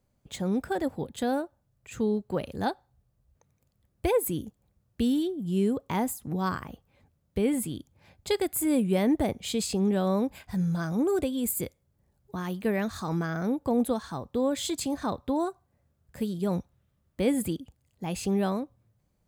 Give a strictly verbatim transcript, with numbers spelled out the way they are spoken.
乘客的火车出轨了。Busy, B U S Y, busy 这个字原本是形容很忙碌的意思。哇，一个人好忙，工作好多，事情好多，可以用 busy 来形容。